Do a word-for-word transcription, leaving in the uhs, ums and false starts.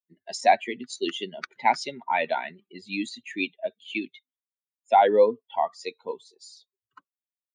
a saturated solution of potassium iodide is used to treat acute thyrotoxicosis.